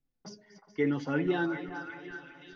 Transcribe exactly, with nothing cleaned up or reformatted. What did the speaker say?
que nos habían